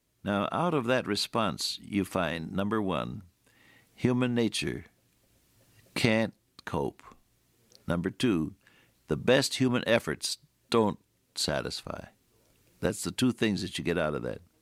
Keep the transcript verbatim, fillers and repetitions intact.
Now, out of that response, you find, number one, human nature can't cope. Number two, the best human efforts don't satisfy. That's the two things that you get out of that.